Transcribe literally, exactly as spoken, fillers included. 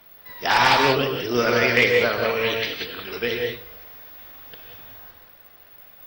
யாரும் இதுவரை